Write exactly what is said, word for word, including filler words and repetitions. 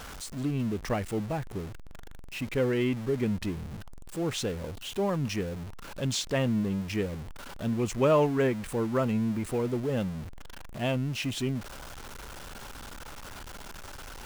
leaned a trifle backward. She carried brigantine, foresail, storm jib, and standing jib, and was well rigged for running before the wind, and she seemed